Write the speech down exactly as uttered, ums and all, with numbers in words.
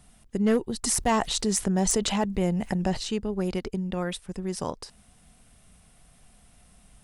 The note was dispatched as the message had been, and Bathsheba waited indoors for the result.